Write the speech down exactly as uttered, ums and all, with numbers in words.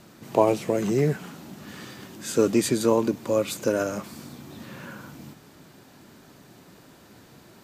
parts right here. So this is all the parts that are